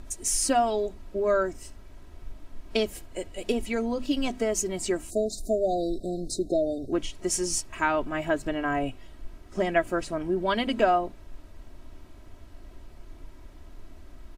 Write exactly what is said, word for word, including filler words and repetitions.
so worth, if if you're looking at this and it's your first foray into going, which this is how my husband and I planned our first one. We wanted to go